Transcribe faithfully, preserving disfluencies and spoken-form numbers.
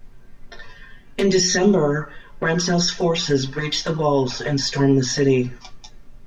In December, Ramsau's forces breached the walls and stormed the city.